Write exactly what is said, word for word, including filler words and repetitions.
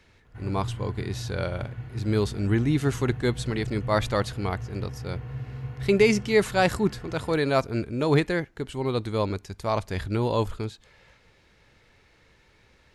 En normaal gesproken is, uh, is Mills een reliever voor de Cubs, maar die heeft nu een paar starts gemaakt. En dat uh, ging deze keer vrij goed, want hij gooide inderdaad een no-hitter. Cubs wonnen dat duel met twaalf tegen nul overigens.